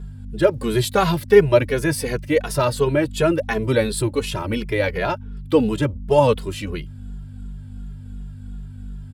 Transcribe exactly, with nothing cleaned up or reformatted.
جب گزشتہ ہفتے مرکزِ صحت کے اثاثوں میں چند ایمبولینسوں کو شامل کیا گیا تو مجھے بہت خوشی ہوئی۔